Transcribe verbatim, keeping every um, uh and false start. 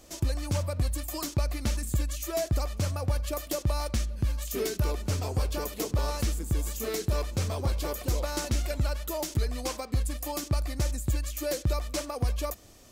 When you have a beautiful back in the street, straight up, them I watch up your back. Straight up, them I watch up your back. Straight up, them I watch up your back. You cannot complain, you have a beautiful back in the street, straight up, them I watch up.